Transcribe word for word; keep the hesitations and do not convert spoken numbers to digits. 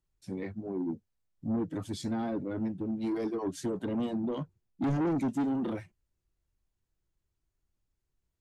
es muy, muy profesional, realmente un nivel de boxeo tremendo, y es alguien que tiene un respeto